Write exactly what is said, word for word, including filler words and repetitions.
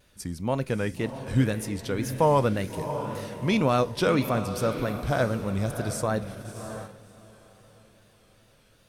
sees Monica naked, who then sees Joey's father naked. Meanwhile, Joey finds himself playing parent when he has to decide